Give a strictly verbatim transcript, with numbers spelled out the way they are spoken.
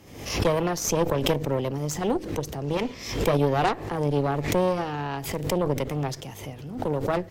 Y además, si hay cualquier problema de salud, pues también te ayudará a derivarte a hacerte lo que te tengas que hacer, ¿no? Con lo cual,